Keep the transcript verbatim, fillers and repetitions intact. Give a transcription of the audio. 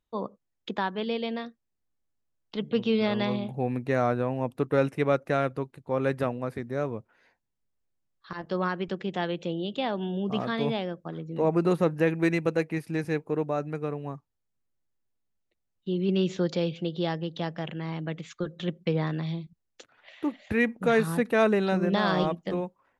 तो किताबें ले लेना। ट्रिप पे क्यों जाना अब है? घूम के आ जाऊं, अब तो ट्वेल्थ के बाद क्या, तो कॉलेज जाऊंगा सीधे अब। हाँ, तो वहां भी तो किताबें चाहिए क्या? मुंह हाँ दिखाने तो जाएगा कॉलेज तो में? अभी तो सब्जेक्ट भी नहीं पता किस लिए सेव करो, बाद में करूंगा। ये भी नहीं सोचा इसने कि आगे क्या करना है, बट इसको ट्रिप पे जाना है। तो ट्रिप का हाँ, इससे क्या लेना तू देना, ना आप एकदम। तो